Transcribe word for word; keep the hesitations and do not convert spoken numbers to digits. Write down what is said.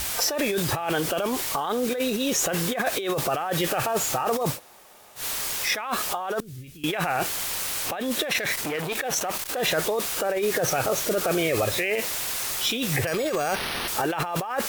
बक्सर् युद्धानन्तरम् आङ्ग्लैः सद्यः एव पराजितः सार्वभौमः शाह् आलम् द्वितीयः पञ्चषष्ट्यधिकसप्तशतोत्तरैकसहस्रतमे वर्षे शीघ्रमेव अलाहाबाद्